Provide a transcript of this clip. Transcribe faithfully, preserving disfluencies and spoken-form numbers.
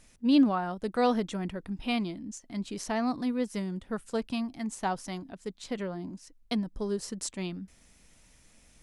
Meanwhile, the girl had joined her companions, and she silently resumed her flicking and sousing of the chitterlings in the pellucid stream.